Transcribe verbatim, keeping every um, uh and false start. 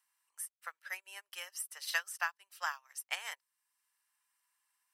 From premium gifts to show-stopping flowers and